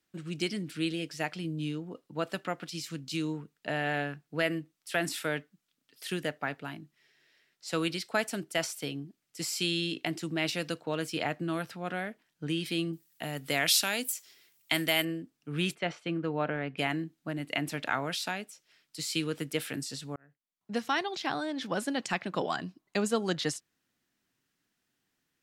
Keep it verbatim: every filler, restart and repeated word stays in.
We didn't really exactly knew what the properties would do uh, when transferred through that pipeline. So we did quite some testing to see and to measure the quality at Northwater, leaving uh, their site, and then retesting the water again when it entered our site to see what the differences were. The final challenge wasn't a technical one. It was a logistic.